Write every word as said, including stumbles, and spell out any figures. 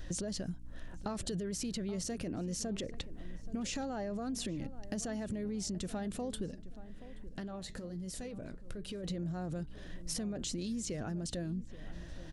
his letter, after the receipt of your second on this subject, nor shall I of answering it, as I have no reason to find fault with it. An article in his favour procured him, however, so much the easier, I must own,